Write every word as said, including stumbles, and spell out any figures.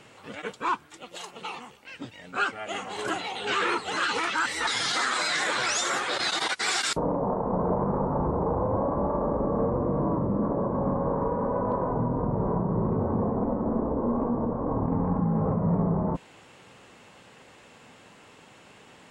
And try to